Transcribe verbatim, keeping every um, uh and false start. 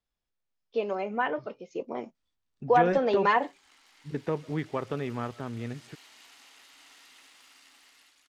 que no es malo porque sí es bueno. Cuarto, de Neymar. Top, de top, uy, cuarto Neymar también es...